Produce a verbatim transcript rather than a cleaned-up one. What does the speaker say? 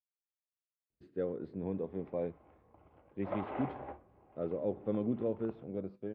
Der ist ein Hund auf jeden Fall richtig, richtig gut. Also auch wenn man gut drauf ist, um Gottes Willen.